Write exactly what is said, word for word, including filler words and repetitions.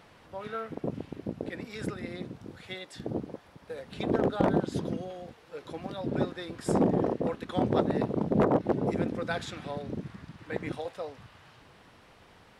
boiler can easily hit the kindergarten, school, uh, communal buildings, or the company, even production hall, maybe hotel.